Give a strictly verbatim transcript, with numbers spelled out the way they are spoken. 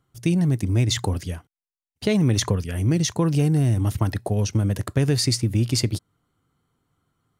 Αυτή είναι με τη Μέρη Σκόρδια. Ποια είναι η Μέρη Σκόρδια? Η Μέρη Σκόρδια είναι μαθηματικός με μετεκπαίδευση στη διοίκηση επιχειρήσεων.